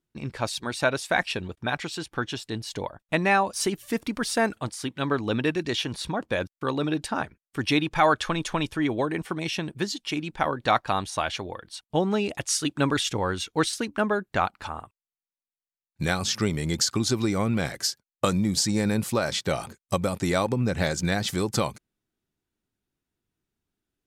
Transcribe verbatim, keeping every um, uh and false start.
in customer satisfaction with mattresses purchased in-store. And now, save fifty percent on Sleep Number limited edition smart beds for a limited time. For J D Power twenty twenty-three award information, visit j d power dot com slash awards. Only at Sleep Number stores or sleep number dot com. Now streaming exclusively on Max, a new C N N Flash doc about the album that has Nashville talking.